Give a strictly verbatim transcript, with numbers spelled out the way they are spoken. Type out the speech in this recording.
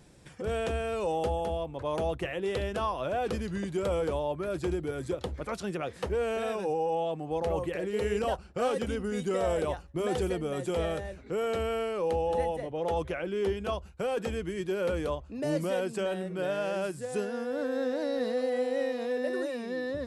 ايوا مبروك علينا هذه البدايه مازال مازال ما تعرفش غنجيب معاك ايوا مبروك علينا هذه البدايه مازال مازال ايوا مبروك علينا هذه البدايه ومازال مازال